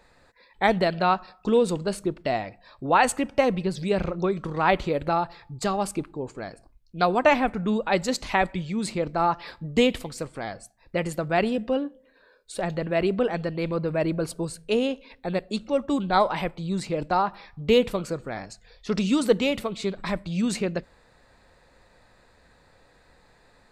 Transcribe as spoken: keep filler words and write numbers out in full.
and then the close of the script tag. Why script tag? Because we are going to write here the JavaScript code, friends. Now what I have to do, I just have to use here the date function, friends. That is the variable. So and then variable and the name of the variable, suppose a, and then equal to, now I have to use here the date function, friends. So to use the date function, I have to use here the